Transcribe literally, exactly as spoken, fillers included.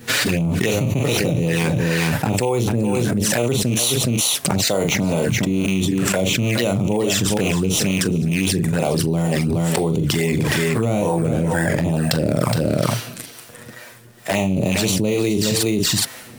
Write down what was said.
Yeah, yeah, yeah, yeah, yeah. I've always been, always, I mean, ever since, ever since I started trying to do music professionally, yeah, I've always just been listening to the music that I was learning, learning for the gig, gig right, or whatever, right. and, uh, uh, and, and just lately, lately, it's just